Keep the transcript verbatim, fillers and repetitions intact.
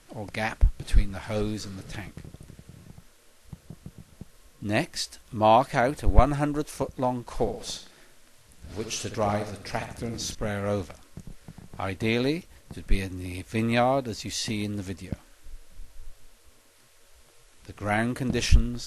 or gap between the hose and the tank. Next, mark out a one hundred foot long course of which to drive the tractor and sprayer over. Ideally, it would be in the vineyard as you see in the video. The ground conditions